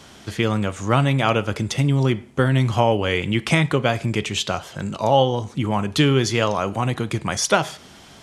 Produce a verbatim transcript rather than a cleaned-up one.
The feeling of running out of a continually burning hallway and you can't go back and get your stuff, and all you want to do is yell, "I want to go get my stuff."